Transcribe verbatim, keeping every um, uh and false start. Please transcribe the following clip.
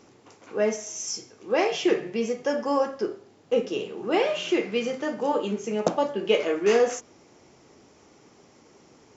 where's where should visitor go to okay where should visitor go in Singapore to get a real